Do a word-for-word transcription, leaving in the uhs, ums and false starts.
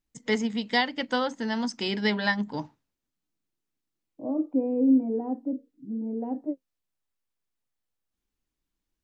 Especificar que todos tenemos que ir de blanco. Ok, me late, me late.